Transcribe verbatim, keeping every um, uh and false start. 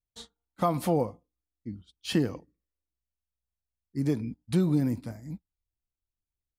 come forth. He was chill. He didn't do anything.